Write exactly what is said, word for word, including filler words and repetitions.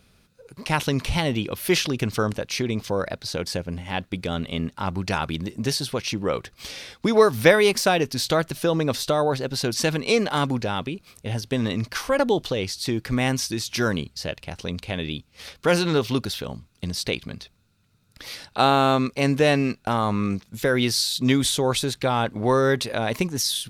Kathleen Kennedy officially confirmed that shooting for Episode seven had begun in Abu Dhabi. This is what she wrote. "We were very excited to start the filming of Star Wars Episode seven in Abu Dhabi. It has been an incredible place to commence this journey," said Kathleen Kennedy, president of Lucasfilm, in a statement. Um, and then um, various news sources got word. Uh, I think this